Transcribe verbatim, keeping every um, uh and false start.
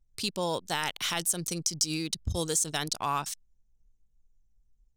people that had something to do to pull this event off.